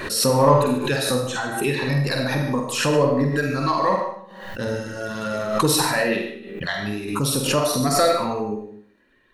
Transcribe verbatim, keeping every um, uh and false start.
الثورات اللي بتحصل مش عارف ايه الحاجات دي. انا بحب اتشوق جدا ان انا اقرا آه قصه حقيقيه، يعني قصه شخص مثلا او